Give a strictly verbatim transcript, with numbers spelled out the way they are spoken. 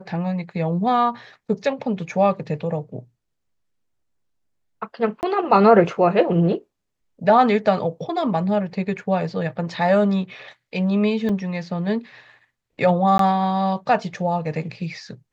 당연히 그 영화 극장판도 좋아하게 되더라고. 아, 그냥 코난 만화를 좋아해, 언니? 난 일단 어, 코난 만화를 되게 좋아해서 약간 자연히 애니메이션 중에서는 영화까지 좋아하게 된 케이스.